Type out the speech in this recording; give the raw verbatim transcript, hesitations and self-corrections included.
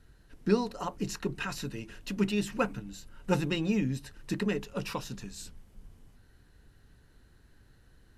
build up its capacity to produce weapons that are being used to commit atrocities.